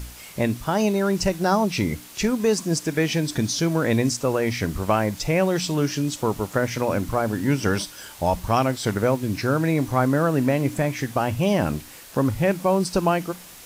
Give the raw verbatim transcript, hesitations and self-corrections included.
And Pioneering Technology. Two business divisions, Consumer and Installation, provide tailored solutions for professional and private users. All products are developed in Germany and primarily manufactured by hand, from headphones to microphones.